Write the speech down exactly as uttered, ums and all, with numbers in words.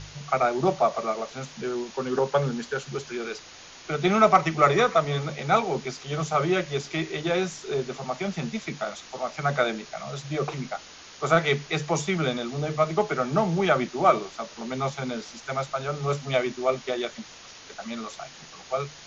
para Europa, para las relaciones de, con Europa en el Ministerio de Asuntos Exteriores. Pero tiene una particularidad también en, en algo, que es que yo no sabía, que es que ella es eh, de formación científica, es formación académica, ¿no? Es bioquímica. Cosa que es posible en el mundo diplomático, pero no muy habitual. O sea, por lo menos en el sistema español no es muy habitual que haya científicos, que también los hay, con lo cual